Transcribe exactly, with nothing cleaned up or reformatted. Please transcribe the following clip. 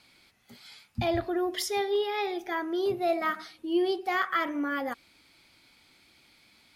El grup seguia el camí de la lluita armada.